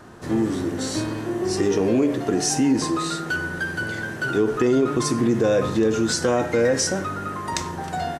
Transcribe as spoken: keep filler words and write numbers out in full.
usos sejam muito precisos, eu tenho possibilidade de ajustar a peça